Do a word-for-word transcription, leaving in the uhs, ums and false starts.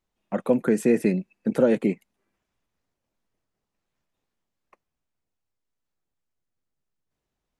ارقام قياسيه تاني، انت رايك ايه؟